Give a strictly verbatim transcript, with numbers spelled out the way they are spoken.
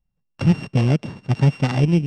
Testbed, das heißt ja einige